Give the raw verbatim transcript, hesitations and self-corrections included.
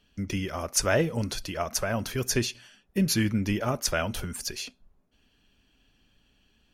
die A zwei und die A zweiundvierzig, im Süden die A zweiundfünfzig.